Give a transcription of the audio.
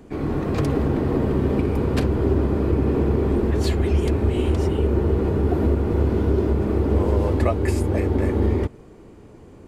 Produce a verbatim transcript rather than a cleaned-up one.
It's really amazing. Oh, trucks right there.